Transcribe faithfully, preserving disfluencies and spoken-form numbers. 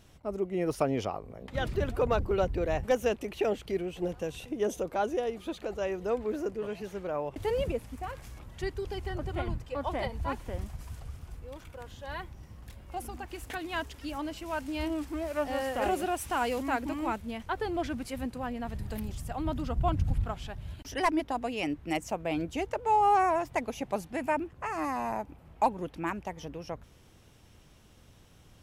a drugi nie dostanie żadnej. Ja tylko makulaturę, gazety, książki różne też. Jest okazja i przeszkadzają w domu, bo już za dużo się zebrało. Ten niebieski, tak? Czy tutaj ten, o te ten, malutkie? O ten, o ten, tak? O ten. Już proszę. To są takie skalniaczki, one się ładnie mhm, rozrastają, e, rozrastają mhm. tak, dokładnie. A ten może być ewentualnie nawet w doniczce. On ma dużo pączków, proszę. Dla mnie to obojętne, co będzie, to bo z tego się pozbywam, a ogród mam także dużo.